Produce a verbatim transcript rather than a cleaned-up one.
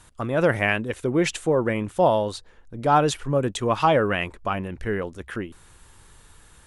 On the other hand, if the wished-for rain falls, the god is promoted to a higher rank by an imperial decree.